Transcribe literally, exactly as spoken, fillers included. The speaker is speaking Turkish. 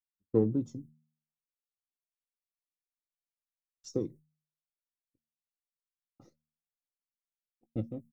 olduğu için işte. Hı hı.